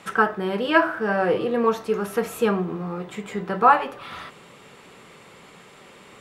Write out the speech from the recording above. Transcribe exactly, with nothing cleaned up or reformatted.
мускатный орех, или можете его совсем чуть-чуть добавить.